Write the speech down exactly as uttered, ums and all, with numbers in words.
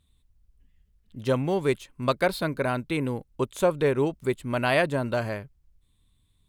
ਜੰਮੂ ਵਿੱਚ ਮਕਰ ਸੰਕ੍ਰਾਂਤੀ ਨੂੰ ਉਤਸਵ ਦੇ ਰੂਪ ਵਿੱਚ ਮਨਾਇਆ ਜਾਂਦਾ ਹੈ।